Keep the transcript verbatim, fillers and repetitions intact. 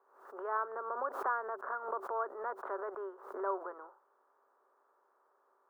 ꯌꯥꯝꯅ ꯃꯃꯨꯠ ꯇꯥꯅ ꯈꯪꯕ ꯄꯣꯠ ꯅꯠꯇ꯭ꯔꯒꯗꯤ ꯂꯧꯒꯅꯨ꯫